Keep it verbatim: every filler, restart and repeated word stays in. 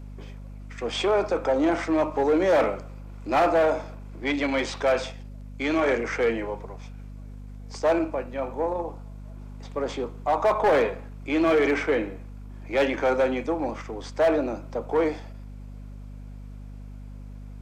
что все это, конечно, полумеры. Надо, видимо, искать иное решение вопроса. Сталин поднял голову и спросил: а какое иное решение? Я никогда не думал, что у Сталина такой